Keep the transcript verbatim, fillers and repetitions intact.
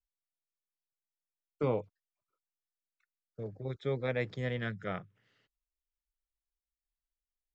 そう、そう校長からいきなりなんか、